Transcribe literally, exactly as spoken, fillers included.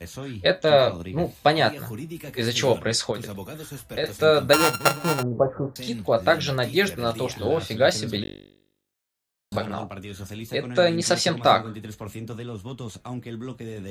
Это, ну, понятно, из-за чего происходит. Это дает небольшую скидку, а также надежду на то, что, о, фига себе, погнал. Это не совсем так.